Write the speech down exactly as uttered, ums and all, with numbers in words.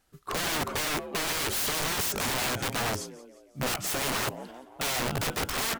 quote-unquote early service, although I think I was not formal, um, but the core